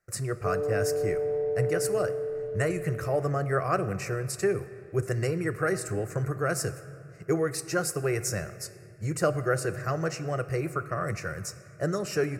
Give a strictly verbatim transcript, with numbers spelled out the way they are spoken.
It's in your podcast queue. And guess what? Now you can call them on your auto insurance too, with the Name Your Price tool from Progressive. It works just the way it sounds. You tell Progressive how much you want to pay for car insurance, and they'll show you